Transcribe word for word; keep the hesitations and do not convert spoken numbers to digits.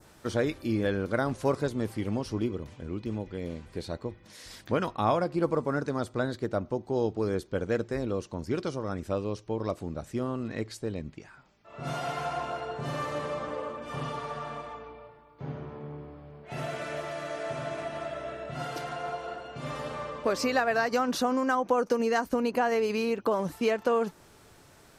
Pues ahí, y el gran Forges me firmó su libro, el último que, que sacó. Bueno, ahora quiero proponerte más planes que tampoco puedes perderte, los conciertos organizados por la Fundación Excelentia. Pues sí, la verdad, John, son una oportunidad única de vivir conciertos